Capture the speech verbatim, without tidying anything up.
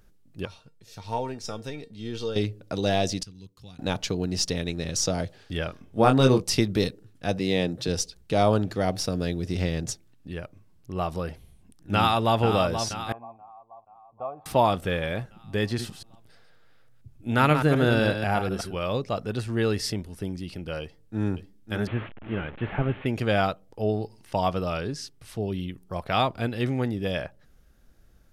Yeah. If you're holding something, it usually allows you to look quite natural when you're standing there. So yeah, one little tidbit at the end, just go and grab something with your hands. Yeah, lovely. No, nah, I love all nah, those. I love, nah, those five there, they're just, none of them are out of this world. Like, they're just really simple things you can do. Mm. And it's just, you know, just have a think about all five of those before you rock up, and even when you're there.